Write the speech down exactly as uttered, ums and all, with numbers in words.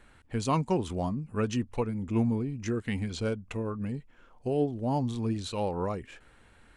His uncle's one, Reggie put in gloomily, jerking his head toward me. Old Walmsley's all right.